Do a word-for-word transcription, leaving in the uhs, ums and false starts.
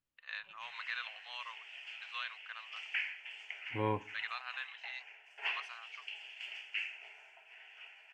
اللي هو مجال العمارة والديزاين والكلام ده. اه. فيا جدعان هنعمل ايه؟ خلاص احنا هنشوف.